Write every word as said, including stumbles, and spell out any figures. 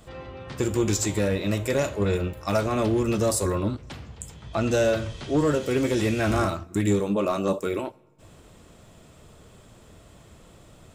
திருப்பூர் டிஸ்ட்ரிக்டை இணைக்கிற ஒரு அழகான ஊர்னு தான் சொல்லணும். அந்த ஊரோட பெருமைகள் என்னன்னா வீடியோ ரொம்ப லாங்காக போயிடும்.